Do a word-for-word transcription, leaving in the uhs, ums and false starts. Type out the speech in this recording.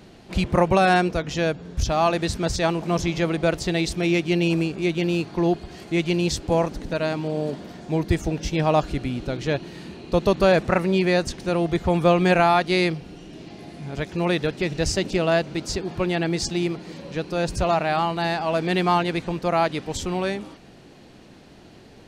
Problém, takže přáli bychom si a nutno říct, že v Liberci nejsme jediný, jediný klub, jediný sport, kterému multifunkční hala chybí. Takže toto to je první věc, kterou bychom velmi rádi řeknuli do těch deseti let, byť si úplně nemyslím, že to je zcela reálné, ale minimálně bychom to rádi posunuli.